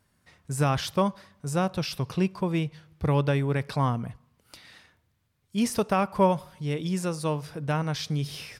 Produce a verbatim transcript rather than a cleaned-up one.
Zašto? Zato što klikovi prodaju reklame. Isto tako je izazov današnjih